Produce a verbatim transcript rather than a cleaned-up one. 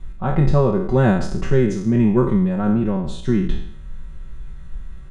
I can tell at a glance the trades of many working men I meet on the street.